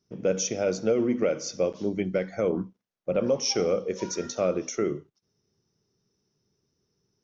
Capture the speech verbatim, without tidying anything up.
that she has no regrets about moving back home, but I'm not sure if it's entirely true.